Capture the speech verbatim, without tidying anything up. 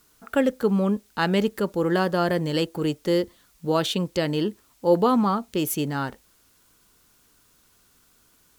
நாட்களுக்கு முன் அமெரிக்க பொருளாதார நிலை குறித்து வாஷிங்டனில் ஒபாமா பேசினார்.